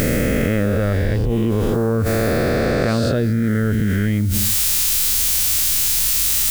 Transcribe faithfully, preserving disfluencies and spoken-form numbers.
And uh, I told you before, downsizing the American dream.